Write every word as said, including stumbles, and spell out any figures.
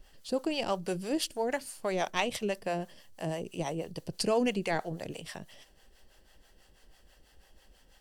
Zo kun je al bewust worden voor jouw eigenlijke, uh, ja, de patronen die daaronder liggen.